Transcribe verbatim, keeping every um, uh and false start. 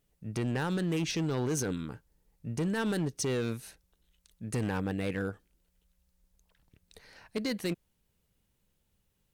denominationalism, denominative, denominator. I did think